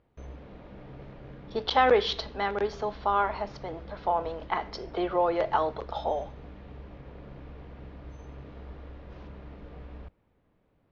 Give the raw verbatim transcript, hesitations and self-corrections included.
His cherished memory so far has been performing at the Royal Albert Hall.